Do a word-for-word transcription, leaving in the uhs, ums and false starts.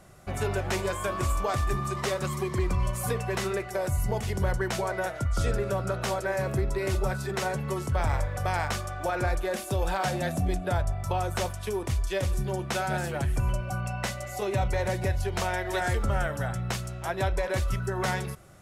Till the mayor and the SWAT them together, swimming, sipping liquor, smoking marijuana, chilling on the corner every day, watching life goes by, by. While I get so high, I spit that bars of truth, gems no time. That's right. So y'all better get your mind right, get your mind right, and y'all better keep your rhymes.